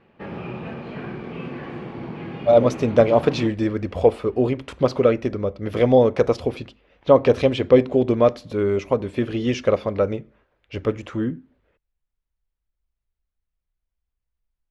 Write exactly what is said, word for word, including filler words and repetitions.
Ouais, moi c'était une dinguerie. En fait, j'ai eu des, des profs horribles toute ma scolarité de maths, mais vraiment euh, catastrophique. Déjà en quatrième, j'ai pas eu de cours de maths de, je crois, de février jusqu'à la fin de l'année. J'ai pas du tout eu.